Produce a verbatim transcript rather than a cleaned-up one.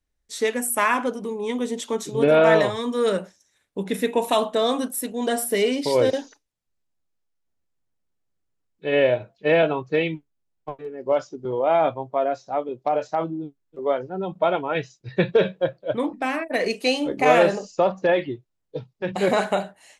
Chega sábado, domingo, a gente continua Não, trabalhando o que ficou faltando de segunda a sexta. pois. É, é, não tem negócio do, ah, vamos parar sábado, para sábado e domingo agora. Não, não, para mais. Não para. E quem, Agora cara, só segue.